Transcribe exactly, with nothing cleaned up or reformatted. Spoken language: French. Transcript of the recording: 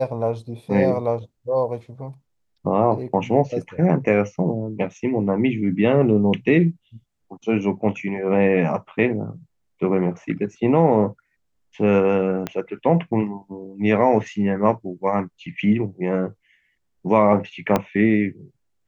l'âge de fer, Oui. l'âge d'or, et tu vois. Ah, Et franchement, c'est très intéressant, hein. Merci, mon ami. Je veux bien le noter. Comme ça, je continuerai après, hein. Je te remercie. Ben, sinon, euh, ça, ça te tente qu'on on ira au cinéma pour voir un petit film ou bien voir un petit café.